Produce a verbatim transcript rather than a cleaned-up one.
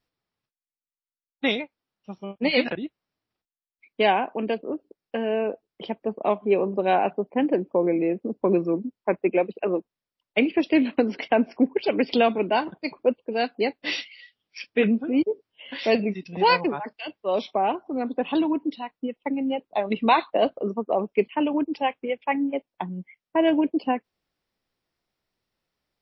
Nee. Das nee. Ja, und das ist, äh, ich habe das auch hier unserer Assistentin vorgelesen, vorgesungen, hat sie, glaube ich, also eigentlich verstehen wir uns ganz gut, aber ich glaube, da hat sie kurz gedacht, jetzt spinnt sie, weil sie klar gesagt hat, so Spaß. Und dann habe ich gesagt, hallo, guten Tag, wir fangen jetzt an. Und ich mag das, also pass auf, es geht, hallo, guten Tag, wir fangen jetzt an. Hallo, guten Tag.